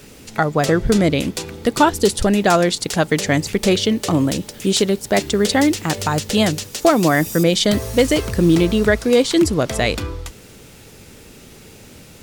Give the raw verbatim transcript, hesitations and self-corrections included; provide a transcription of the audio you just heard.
our weather permitting. The cost is twenty dollars to cover transportation only. You should expect to return at five p.m. For more information, visit Community Recreation's website.